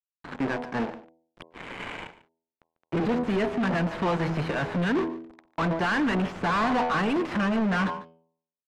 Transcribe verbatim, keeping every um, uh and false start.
wieder drin. Ihr dürft sie jetzt mal ganz vorsichtig öffnen und dann, wenn ich sage, ein Teil nach